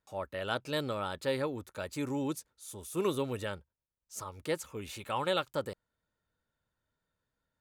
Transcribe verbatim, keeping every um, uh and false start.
होटॅलांतल्या नळाच्या ह्या उदकाची रूच सोंसूं नजो म्हज्यान. सामकेंच हळशिकावणें लागता तें.